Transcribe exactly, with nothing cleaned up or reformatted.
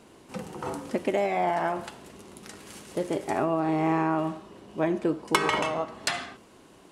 Check it out. Check it out. Wow. Going to cool.